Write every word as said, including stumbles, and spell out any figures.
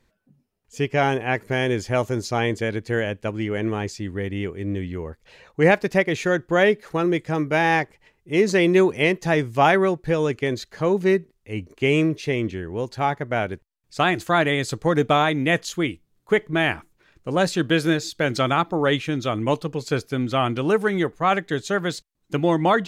Sikan Akpan is Health and Science Editor at W N Y C Radio in New York. We have to take a short break. When we come back, is a new antiviral pill against COVID a game changer? We'll talk about it. Science Friday is supported by NetSuite. Quick math. The less your business spends on operations on multiple systems on delivering your product or service, the more margin